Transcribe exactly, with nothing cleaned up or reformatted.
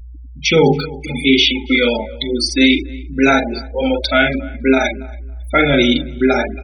Joke in Haitian Creole, you will say blague. One more time, blague. Finally, blague.